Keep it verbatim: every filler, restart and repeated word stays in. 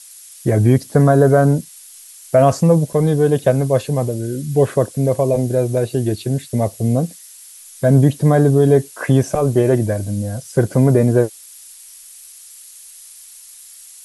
Ya büyük ihtimalle ben ben aslında bu konuyu böyle kendi başıma da böyle boş vaktimde falan biraz daha şey geçirmiştim aklımdan. Ben büyük ihtimalle böyle kıyısal bir yere giderdim ya. Sırtımı denize